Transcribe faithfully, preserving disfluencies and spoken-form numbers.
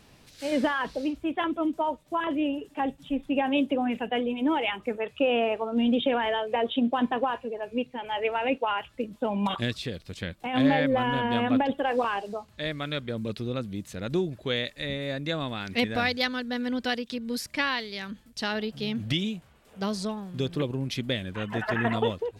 Esatto, visti sempre un po' quasi calcisticamente come i fratelli minori, anche perché, come mi diceva, era dal cinquantaquattro che la Svizzera non arrivava ai quarti, insomma. Eh certo, certo. È un, eh, bel, è un bel traguardo. Eh, ma noi abbiamo battuto la Svizzera. Dunque, eh, andiamo avanti. E dai. Poi diamo il benvenuto a Ricky Buscaglia. Ciao Ricky. Di? D A Z N. Dove tu la pronunci bene, te l'ha detto lui una volta.